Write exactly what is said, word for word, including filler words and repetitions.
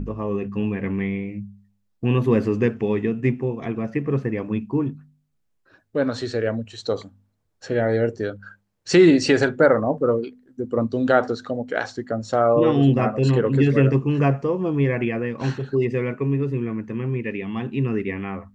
antojado de comerme unos huesos de pollo, tipo algo así, pero sería muy cool. Bueno, sí, sería muy chistoso. Sería divertido. Sí, sí es el perro, ¿no? Pero de pronto un gato es como que, ah, estoy cansado de No, los un gato humanos, no. quiero que Yo se siento mueran. que un gato me miraría de, aunque pudiese hablar conmigo, simplemente me miraría mal y no diría nada.